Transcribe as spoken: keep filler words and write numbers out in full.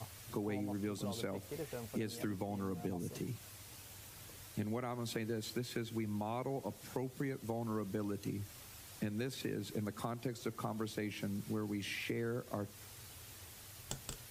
the way he reveals himself is through vulnerability. And what I'm going to say this, this is we model appropriate vulnerability. And this is in the context of conversation where we share our